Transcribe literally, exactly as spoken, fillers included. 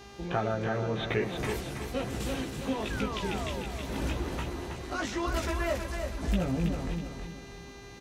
Caralho, eu mosquei. Ajuda, bebê! Não, não.